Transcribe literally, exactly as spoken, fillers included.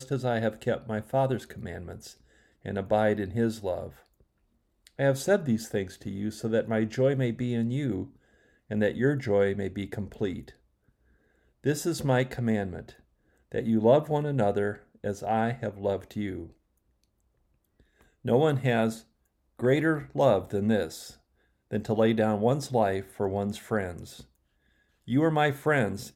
as I have kept my Father's commandments and abide in his love. I have said these things to you so that my joy may be in you and that your joy may be complete. This is my commandment, that you love one another as I have loved you. No one has greater love than this, than to lay down one's life for one's friends. You are my friends